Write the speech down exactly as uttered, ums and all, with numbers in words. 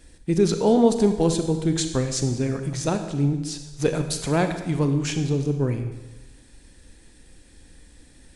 It is almost impossible to express in their exact limits the abstract evolutions of the brain.